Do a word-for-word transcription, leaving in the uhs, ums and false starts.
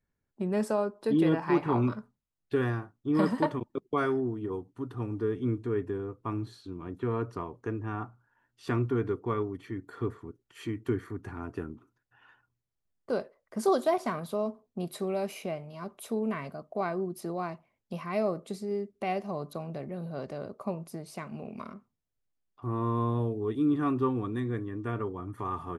你那时候就因为觉得还好不同，吗？对啊，因为不同的怪物有不同的应对的方式嘛，你就要找跟它相对的怪物去克服，去对付它这样子。对，可是我就在想说，你除了选你要出哪一个怪物之外，你还有就是 battle 中的任何的控制项目吗？哦，我印象中我那个年代的玩法好